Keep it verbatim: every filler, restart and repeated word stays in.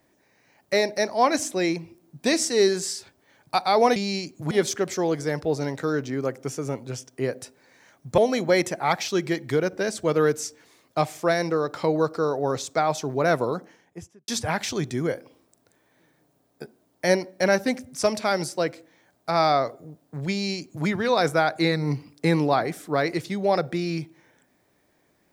And, and honestly, this is, I, I want to be, we have scriptural examples and encourage you, like this isn't just it. The only way to actually get good at this, whether it's a friend or a coworker or a spouse or whatever, is to just actually do it. And and I think sometimes like uh, we we realize that in in life, right? If you want to be